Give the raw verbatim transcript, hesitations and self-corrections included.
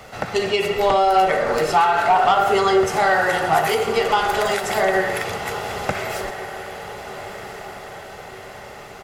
who did what, or was I got my feelings hurt, if I didn't get my feelings hurt.